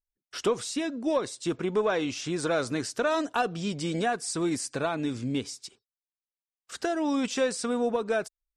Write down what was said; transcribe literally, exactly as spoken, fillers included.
что все гости, прибывающие из разных стран, объединят свои страны вместе. Вторую часть своего богатства